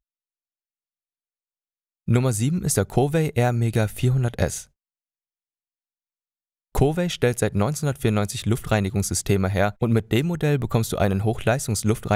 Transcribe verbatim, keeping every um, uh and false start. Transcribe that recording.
Nummer sieben ist der Covey Air Mega vierhundert S. Covey stellt seit neunzehnhundertvierundneunzig Luftreinigungssysteme her und mit dem Modell bekommst du einen Hochleistungsluftreinigungs-